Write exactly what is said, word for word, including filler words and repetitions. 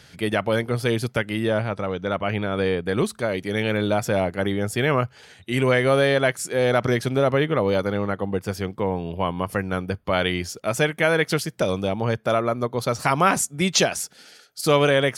que ya pueden conseguir sus taquillas a través de la página de, de Luzca y tienen el enlace a Caribbean Cinema. Y luego de la, eh, la proyección de la película voy a tener una conversación con Juanma Fernández París acerca del Exorcista, donde vamos a estar hablando cosas jamás dichas sobre el,